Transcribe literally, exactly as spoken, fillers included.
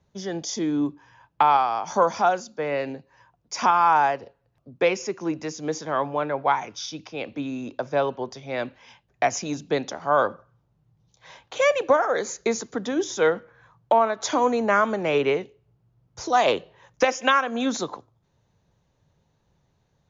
to uh, her husband, Todd, basically dismissing her and wondering why she can't be available to him as he's been to her. Kandi Burruss is a producer on a Tony-nominated play that's not a musical.